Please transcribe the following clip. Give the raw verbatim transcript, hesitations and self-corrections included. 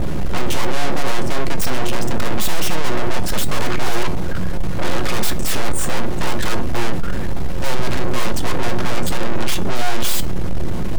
enjoyable. I think it's an interesting conversation, and it makes us know how uh, classic theatre, for example, only converts what we create in English was